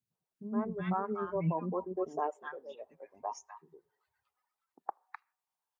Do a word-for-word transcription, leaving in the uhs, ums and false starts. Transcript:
من میخوام این رو با خود بسازم بفرستم.